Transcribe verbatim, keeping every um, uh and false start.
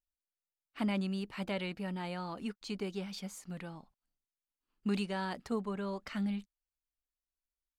하나님이 바다를 변하여 육지되게 하셨으므로 무리가 도보로 강을